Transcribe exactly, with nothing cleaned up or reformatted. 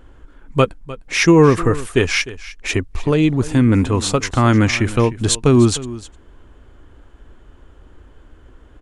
But, sure of her fish, she played with him until such time as she felt disposed